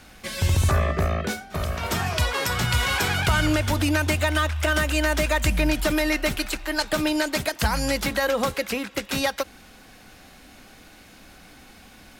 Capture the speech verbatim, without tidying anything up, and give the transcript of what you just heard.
में पुदीना देगा नाक का नागिना देगा चिकनी चमेली देखी चिकना कमीना देखा चांदने से डर हो के चीट किया तो